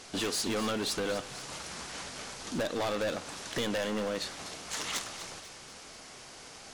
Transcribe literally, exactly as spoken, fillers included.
You'll see, you'll notice that uh, that a lot of that thinned out anyways.